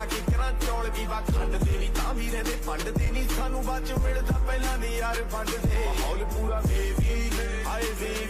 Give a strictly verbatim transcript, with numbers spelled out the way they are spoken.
चौल भी बा खंड देनी तामी रहते फंड देनी सानू बाद च मिलदा पहला नहीं यार फंड दे माहौल पूरा बेबी आए बेबी